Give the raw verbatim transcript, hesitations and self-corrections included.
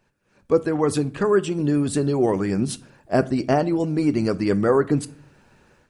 But there was encouraging news in New Orleans at the annual meeting of the Americans.